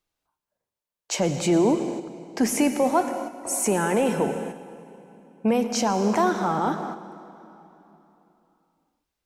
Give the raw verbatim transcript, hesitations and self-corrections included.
छज्जू तुसी बहुत सियाणे हो, मैं चाहुंदा हां